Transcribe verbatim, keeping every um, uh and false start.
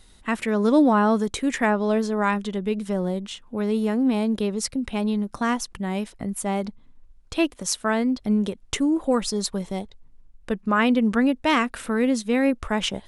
After a little while, the two travelers arrived at a big village, where the young man gave his companion a clasp knife and said, "Take this, friend, and get two horses with it. But mind and bring it back, for it is very precious."